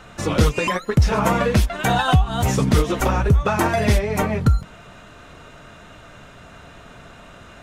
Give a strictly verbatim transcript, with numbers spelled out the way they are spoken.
Some girls they act retarded. Some girls are body body.